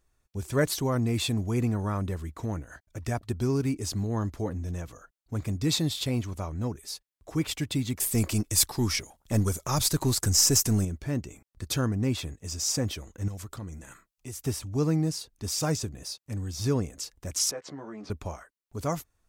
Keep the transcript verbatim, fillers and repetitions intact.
With threats to our nation waiting around every corner, adaptability is more important than ever. When conditions change without notice, quick strategic thinking is crucial. And with obstacles consistently impending, determination is essential in overcoming them. It's this willingness, decisiveness, and resilience that sets Marines apart. With our